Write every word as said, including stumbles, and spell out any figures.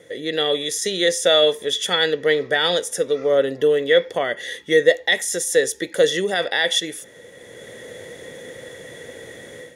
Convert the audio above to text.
you know, you see yourself as trying to bring balance to the world and doing your part. You're the exorcist because you have actually